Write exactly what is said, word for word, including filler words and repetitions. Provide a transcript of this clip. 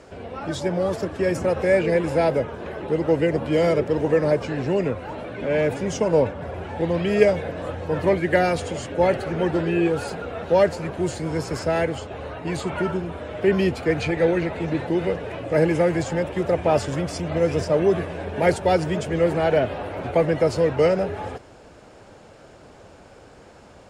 Isso demonstra que a estratégia realizada pelo governo Piana, pelo governo Ratinho Júnior, é, funcionou. Economia, controle de gastos, corte de mordomias, corte de custos desnecessários, isso tudo permite que a gente chegue hoje aqui em Imbituba para realizar um investimento que ultrapassa os vinte e cinco milhões da saúde, mais quase vinte milhões na área de pavimentação urbana.